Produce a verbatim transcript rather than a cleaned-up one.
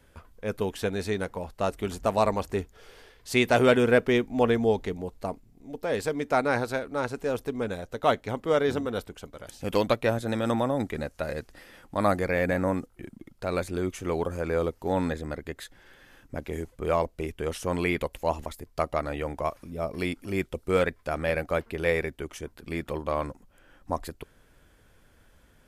etuukseni siinä kohtaa, että kyllä sitä varmasti siitä hyödyn repii moni muukin, mutta, mutta ei se mitään, näinhän se, näin se tietysti menee, että kaikkihan pyörii sen menestyksen perässä. Ja tuon takiahan se nimenomaan onkin, että, että managereiden on tällaisille yksilöurheilijoille, kun on esimerkiksi mäkihyppy ja alppihiihto, jos on liitot vahvasti takana, jonka, ja li, liitto pyörittää meidän kaikki leiritykset, liitolta on maksettu